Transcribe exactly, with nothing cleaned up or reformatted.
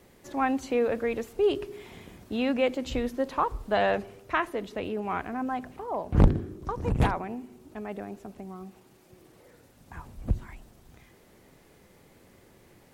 one to agree to speak, you get to choose the top, the passage that you want. And I'm like, oh, I'll pick that one. Am I doing something wrong? Oh, sorry.